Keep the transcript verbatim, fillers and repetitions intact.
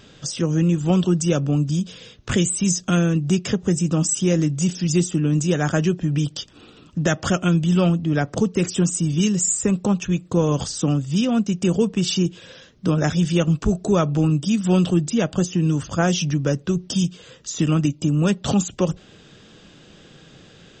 Survenu vendredi à Bangui, précise un décret présidentiel diffusé ce lundi à la radio publique. D'après un bilan de la protection civile, cinquante-huit corps sans vie ont été repêchés dans la rivière Mpoko à Bangui vendredi après ce naufrage du bateau qui, selon des témoins, transporte